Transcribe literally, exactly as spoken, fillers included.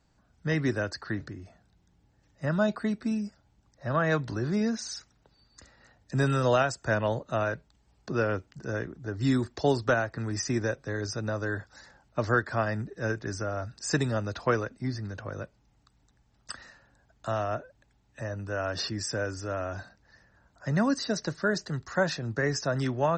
Maybe that's creepy. Am I creepy? Am I oblivious? And then in the last panel, uh, the, the the view pulls back and we see that there's another of her kind uh, is uh, sitting on the toilet, using the toilet. Uh, and uh, she says, uh, I know it's just a first impression based on you walking